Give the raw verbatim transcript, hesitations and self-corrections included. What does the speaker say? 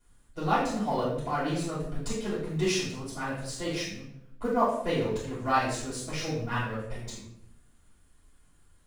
The light in Holland, by reason of the particular conditions of its manifestation, could not fail to give rise to a special manner of painting.